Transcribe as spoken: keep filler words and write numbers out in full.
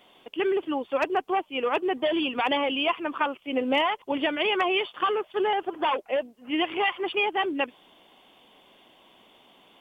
تلم الفلوس وعندنا التوصيل وعندنا الدليل معناها اللي احنا مخلصين الماء والجمعيه ما هيش تخلص في الضوء. احنا شنو ذنبنا؟